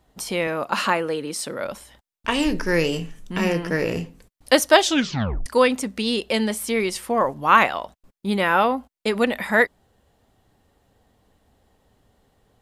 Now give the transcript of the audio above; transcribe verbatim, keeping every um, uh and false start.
to a High Lady Saroth. I agree. Mm-hmm. I agree. Especially if it's going to be in the series for a while. You know? It wouldn't hurt.